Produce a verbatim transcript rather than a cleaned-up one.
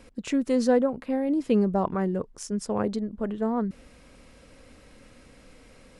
The truth is, I don't care anything about my looks, and so I didn't put it on.